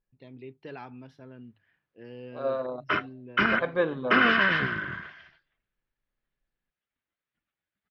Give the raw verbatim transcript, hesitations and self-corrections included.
بتعمل ايه؟ بتلعب مثلا؟ آه أه بتنزل؟ بحب ال